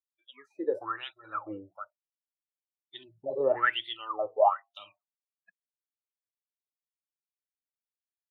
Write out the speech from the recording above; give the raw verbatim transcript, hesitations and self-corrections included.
sfida come me quella comunque. Quindi siamo arrivati fino alla quarta.